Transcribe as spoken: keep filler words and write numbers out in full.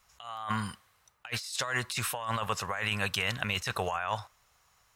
um, I started to fall in love with writing again. I mean, it took a while.